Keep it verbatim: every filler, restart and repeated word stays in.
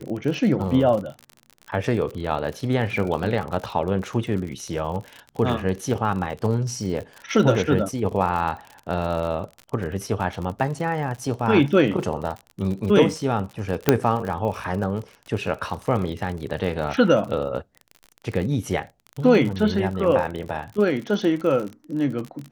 我觉得是有必要的。嗯，还是有必要的，即便是我们两个讨论出去旅行，或者是计划买东西，嗯，是的，或者是计划呃，或者是计划什么搬家呀，计划各种的，你你都希望就是对方，然后还能就是 confirm 一下你的这个是的呃这个意见。对，嗯，这是一个明白明白。对，这是一个那个